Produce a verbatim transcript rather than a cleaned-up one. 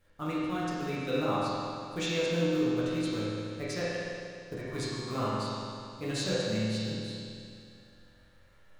I'm inclined to believe the last, for she has no will but his will, except, with a quizzical glance, in a certain instance.